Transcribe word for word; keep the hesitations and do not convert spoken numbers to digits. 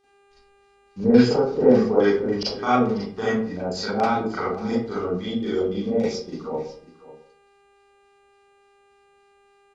Nel frattempo i principali emittenti nazionali trasmettono video di Mestico,